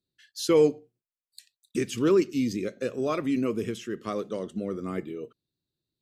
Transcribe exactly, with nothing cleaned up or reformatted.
So it's really easy. A lot of you know the history of pilot dogs more than I do.